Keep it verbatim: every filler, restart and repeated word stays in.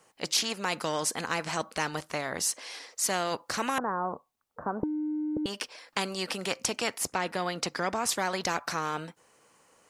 achieve my goals and I've helped them with theirs. So come on out, come speak, and you can get tickets by going to girl boss rally dot com